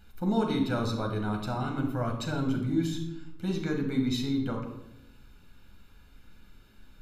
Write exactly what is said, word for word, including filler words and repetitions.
For more details about In Our Time and for our terms of use, please go to b b c dot